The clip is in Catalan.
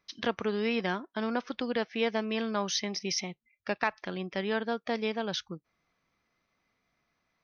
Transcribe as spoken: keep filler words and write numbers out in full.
reproduïda en una fotografia de mil nou-cents disset que capta l'interior del taller de l'escut.